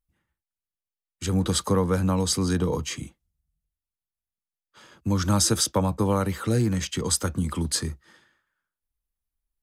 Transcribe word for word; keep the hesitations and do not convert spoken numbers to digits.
že mu to skoro vehnalo slzy do očí. Možná se vzpamatovala rychleji než ti ostatní kluci.